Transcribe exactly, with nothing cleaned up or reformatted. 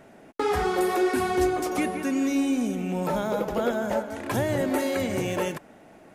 कितनी मोहब्बत है मेरे